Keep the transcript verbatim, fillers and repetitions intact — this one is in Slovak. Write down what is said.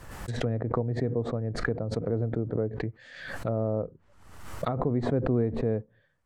Existujú nejaké komisie poslanecké, tam sa prezentujú projekty. Ako vysvetľujete